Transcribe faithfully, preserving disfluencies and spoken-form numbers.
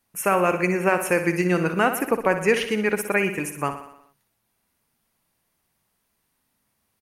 Подписала Организация Объединенных Наций по поддержке миростроительства.